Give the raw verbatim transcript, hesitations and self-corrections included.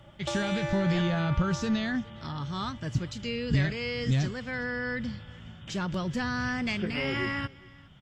Picture of it for the yep. uh, person there. Uh-huh. That's what you do. There yep. it is. Yep. Delivered. Job well done. And now...